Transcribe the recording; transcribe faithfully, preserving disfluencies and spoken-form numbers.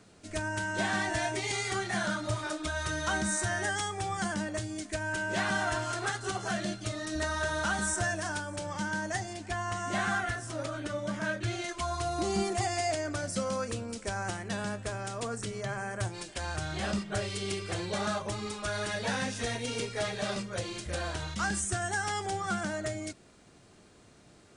يا نبينا محمد السلام عليك يا رحمة خلق الله السلام عليك يا رسول حبيب نيني مسوينك ناكا وزيارنك لبيك اللهم لا شريك لبيك السلام